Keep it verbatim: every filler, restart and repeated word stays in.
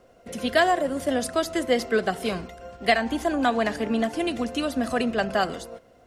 Certificadas reducen los costes de explotación, garantizan una buena germinación y cultivos mejor implantados,